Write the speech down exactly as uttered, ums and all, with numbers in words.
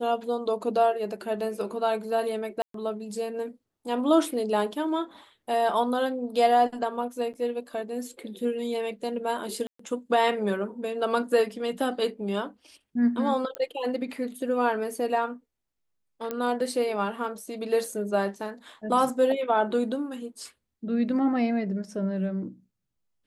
Trabzon'da o kadar ya da Karadeniz'de o kadar güzel yemekler bulabileceğini, yani bulursun illaki ama e, onların genel damak zevkleri ve Karadeniz kültürünün yemeklerini ben aşırı çok beğenmiyorum. Benim damak zevkime hitap etmiyor. Hı Ama hı. onların da kendi bir kültürü var. Mesela onlarda şey var. Hamsi bilirsin zaten. Evet. Laz böreği var. Duydun mu hiç? Duydum ama yemedim sanırım.